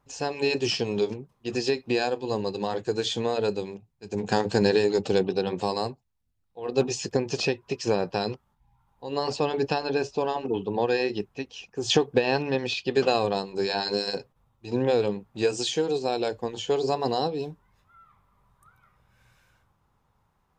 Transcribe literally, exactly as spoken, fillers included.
Gitsem diye düşündüm. Gidecek bir yer bulamadım. Arkadaşımı aradım. Dedim kanka nereye götürebilirim falan. Orada bir sıkıntı çektik zaten. Ondan sonra bir tane restoran buldum. Oraya gittik. Kız çok beğenmemiş gibi davrandı. Yani bilmiyorum. Yazışıyoruz hala konuşuyoruz ama ne yapayım?